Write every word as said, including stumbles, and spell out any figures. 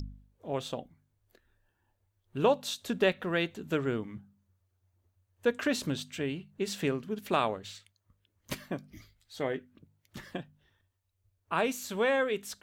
or song. Lots to decorate the room. The Christmas tree is filled with flowers. Sorry. I swear it's